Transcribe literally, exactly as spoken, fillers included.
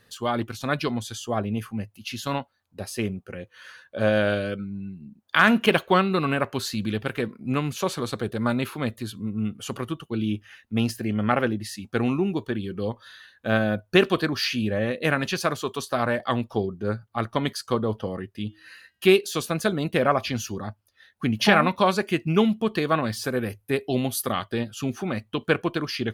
i personaggi omosessuali nei fumetti ci sono da sempre, eh, anche da quando non era possibile, perché non so se lo sapete, ma nei fumetti, soprattutto quelli mainstream, Marvel e D C, per un lungo periodo, eh, per poter uscire era necessario sottostare a un code, al Comics Code Authority, che sostanzialmente era la censura. Quindi c'erano cose che non potevano essere dette o mostrate su un fumetto per poter uscire